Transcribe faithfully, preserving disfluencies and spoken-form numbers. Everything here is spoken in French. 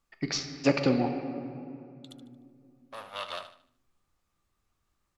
Exactement. Voilà.